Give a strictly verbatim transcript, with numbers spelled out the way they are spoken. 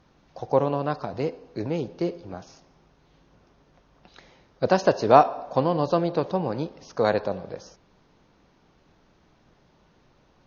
心の中でうめいています。私たちはこの望みとともに救われたのです。